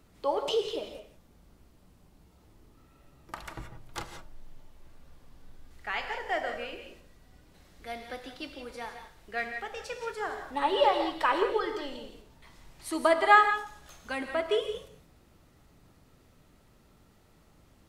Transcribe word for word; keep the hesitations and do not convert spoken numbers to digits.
तो ठीक है। काय करताय दोघे? गणपती की पूजा। गणपतीची पूजा? नाही आई, काही बोलते ही। सुभद्रा, गणपती?